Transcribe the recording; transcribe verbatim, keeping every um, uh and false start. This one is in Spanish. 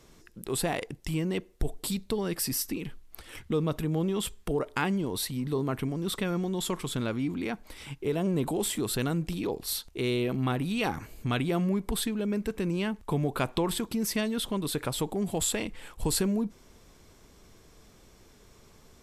o sea, tiene poquito de existir. Los matrimonios por años y los matrimonios que vemos nosotros en la Biblia eran negocios, eran deals. Eh, María, María muy posiblemente tenía como catorce o quince años cuando se casó con José. José muy